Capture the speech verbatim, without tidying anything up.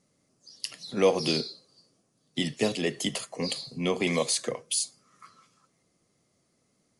Lors de ', ils perdent les titres contre No Remorse Corps.